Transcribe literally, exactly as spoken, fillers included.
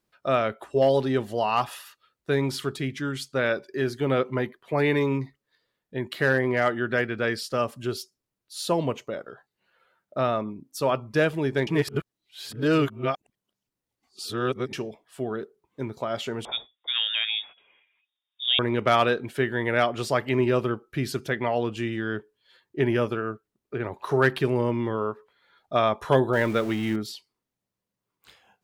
uh, quality of life things for teachers that is going to make planning and carrying out your day-to-day stuff just so much better. Um, so I definitely think it's essential for it in the classroom is learning about it and figuring it out, just like any other piece of technology or any other, you know, curriculum or uh, program that we use.